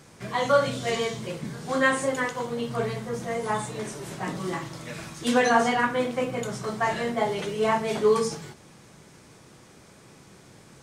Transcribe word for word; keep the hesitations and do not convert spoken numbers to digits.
Algo diferente. Una cena común y corriente ustedes la hacen espectacular. Y verdaderamente que nos contagien de alegría, de luz.